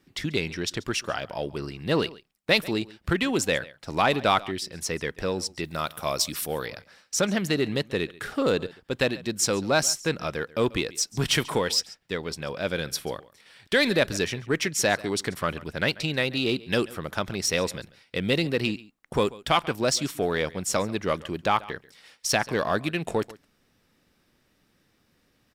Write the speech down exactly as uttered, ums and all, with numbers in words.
too dangerous to prescribe all willy-nilly. Thankfully, Purdue was there to lie to doctors and say their pills did not cause euphoria. Sometimes they'd admit that it could, but that it did so less than other opiates, which, of course, there was no evidence for. During the deposition, Richard Sackler was confronted with a nineteen ninety-eight note from a company salesman admitting that he, quote, talked of less euphoria when selling the drug to a doctor. Sackler argued in court